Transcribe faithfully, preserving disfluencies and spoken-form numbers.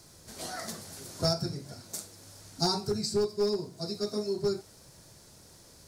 प्राथमिकता आंतरिक स्रोत को अधिकतम उपयोग